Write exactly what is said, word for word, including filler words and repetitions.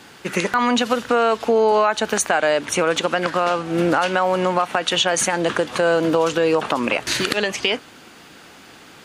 Am început cu acea testare psihologică pentru că al meu nu va face șase ani decât în douăzeci și doi octombrie. Și îl înscrieți?